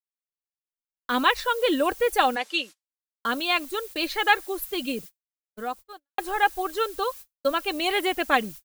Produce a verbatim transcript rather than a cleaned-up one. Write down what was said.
আমার সঙ্গে লড়তে চাও নাকি? আমি একজন পেশাদার কুস্তিগীর। রক্ত না ঝরা পর্যন্ত তোমাকে মেরে যেতে পারি।